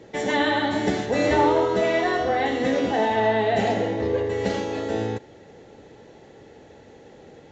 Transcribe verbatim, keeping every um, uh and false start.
We all get a brand new pad.